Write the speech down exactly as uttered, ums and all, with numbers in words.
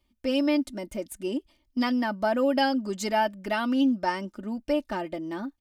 payment ಮೆಥಡ್ಸ್‌ಗೆ ನನ್ನ Baroda Gujarat Gramin bank RuPay card ನ್ನ